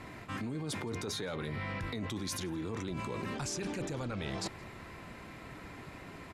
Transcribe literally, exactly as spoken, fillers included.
Nuevas puertas se abren en tu distribuidor Lincoln. Acércate a Banamex.